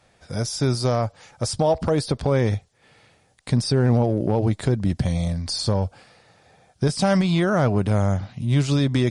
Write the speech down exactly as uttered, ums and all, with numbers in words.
This is uh, a small price to play, considering what what we could be paying. So this time of year, I would uh, usually be